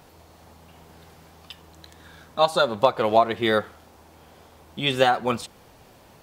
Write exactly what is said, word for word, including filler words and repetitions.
I also have a bucket of water here. Use that once